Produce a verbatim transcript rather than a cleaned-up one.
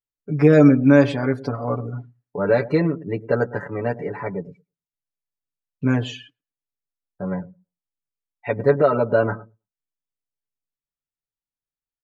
جامد ماشي، عرفت الحوار ده. ولكن ليك ثلاث تخمينات ايه الحاجة دي. ماشي تمام. تحب تبدأ ولا أبدأ أنا؟